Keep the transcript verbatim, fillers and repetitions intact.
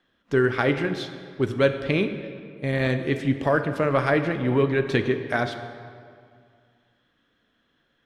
They're hydrants with red paint, and if you park in front of a hydrant, you will get a ticket. Ask